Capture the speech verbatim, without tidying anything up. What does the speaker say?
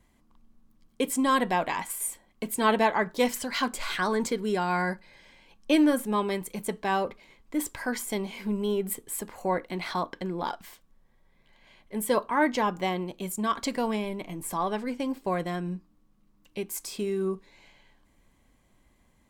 It's not about us. It's not about our gifts or how talented we are. In those moments, it's about this person who needs support and help and love. And so our job then is not to go in and solve everything for them. It's to